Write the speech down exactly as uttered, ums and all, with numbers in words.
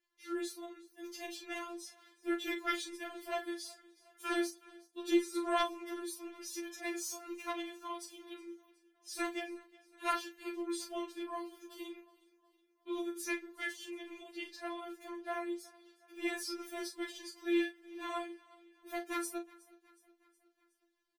Jerusalem, invitation mountains. There are two questions that will focus. First, will Jesus arrive in Jerusalem and facilitate the second coming of God's kingdom? Second, how should people respond to the arrival of the King? We'll look at the second question in more detail over the coming days. The answer to the first question is clear, no. In fact, that's the